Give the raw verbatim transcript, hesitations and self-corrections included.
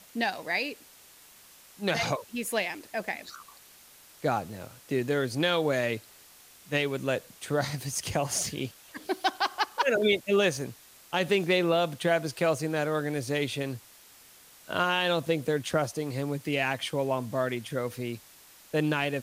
No, right? No. He slammed. Okay. God, no. Dude, there is no way they would let Travis Kelce. I mean, listen, I think they love Travis Kelce in that organization. I don't think they're trusting him with the actual Lombardi trophy the night of